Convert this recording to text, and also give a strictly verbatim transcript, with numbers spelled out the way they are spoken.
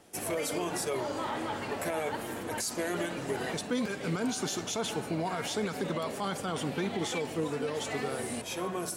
It's the first one, so we're kind of experimenting with it. It's been immensely successful from what I've seen. I think about five thousand people or so through the doors today. Showmaster